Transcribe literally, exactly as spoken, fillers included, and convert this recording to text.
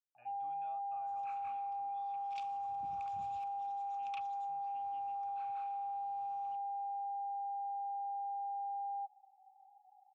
Elle donna à l'Empire russe de nombreux généraux et conseillers d'État.